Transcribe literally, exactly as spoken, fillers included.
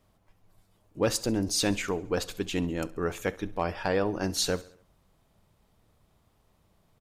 Western and central West Virginia were affected by hail and several